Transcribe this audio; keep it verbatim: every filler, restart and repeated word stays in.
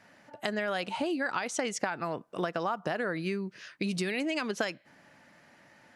and they're like, hey, your eyesight's gotten a, like a lot better. Are you, are you doing anything? I was like,